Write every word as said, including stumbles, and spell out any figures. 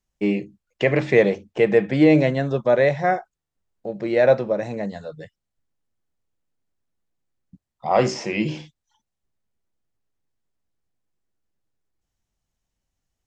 ¿Qué prefieres? ¿Que te pille engañando a tu pareja o pillar a tu pareja engañándote? Ay, sí.